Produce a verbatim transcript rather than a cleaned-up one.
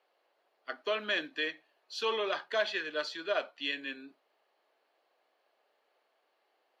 Actualmente, solo las calles de la ciudad tienen